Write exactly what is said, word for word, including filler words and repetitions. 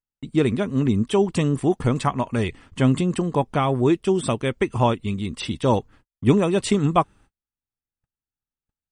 二零一五年遭政府強拆落嚟，象徵中國教會遭受嘅迫害仍然持續，擁有一千五百